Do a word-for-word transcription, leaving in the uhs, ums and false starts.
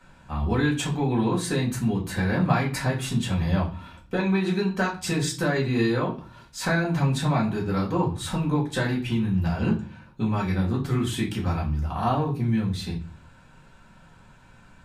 아, 월요일 첫 곡으로 세인트 모텔의 My Type 신청해요. 백뮤직은 딱 제 스타일이에요. 사연 당첨 안 되더라도 선곡 자리 비는 날 음악이라도 들을 수 있기 바랍니다. 아우, 김미영 씨.